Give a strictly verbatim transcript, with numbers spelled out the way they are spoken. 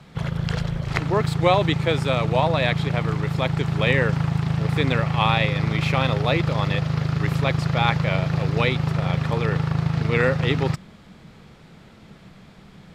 It works well because uh, walleye actually have a reflective layer within their eye, and we shine a light on it, reflects back a, a white uh, color, and we're able to